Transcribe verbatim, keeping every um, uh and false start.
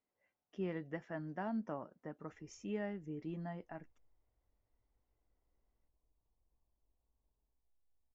Kiel defendanto de profesiaj virinaj artistoj.